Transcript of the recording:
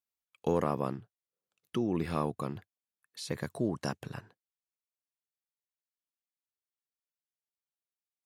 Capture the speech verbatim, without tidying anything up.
oravan, tuulihaukan sekä kuutäplän.